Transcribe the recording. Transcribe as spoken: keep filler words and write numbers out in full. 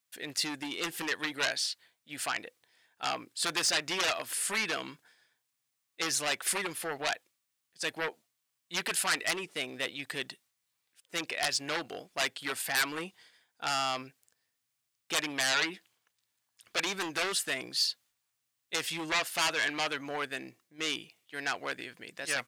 into the infinite regress, you find it. Um, so this idea of freedom is like freedom for what? It's like, well, you could find anything that you could think as noble, like your family, um, getting married. But even those things, if you love father and mother more than me, you're not worthy of me. That's yeah. like